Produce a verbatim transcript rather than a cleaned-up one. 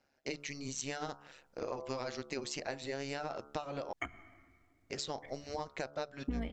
et tunisien, euh, on peut rajouter aussi algérien, parlent et sont au moins capables de oui.